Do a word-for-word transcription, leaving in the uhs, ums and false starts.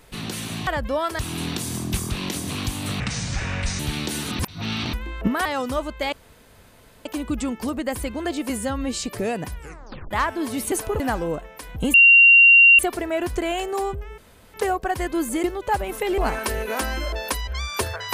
Maradona. Ma é o novo técnico de um clube da segunda divisão mexicana. Dados de Sinaloa. Em seu primeiro treino, deu para deduzir que não tá bem feliz lá.